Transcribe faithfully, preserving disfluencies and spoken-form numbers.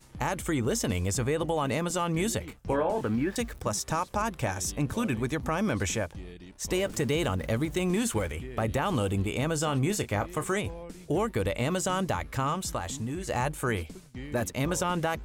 Ad-free listening is available on Amazon Music for all the music plus top podcasts included with your Prime membership. Stay up to date on everything newsworthy by downloading the Amazon Music app for free or go to amazon dot com slash news ad free. That's amazon dot